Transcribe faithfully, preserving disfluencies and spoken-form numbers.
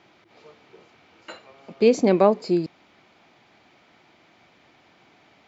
песня балтийск